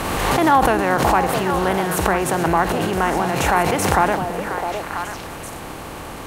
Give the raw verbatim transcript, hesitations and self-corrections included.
And although there are quite a few linen sprays on the market, you might want to try this product.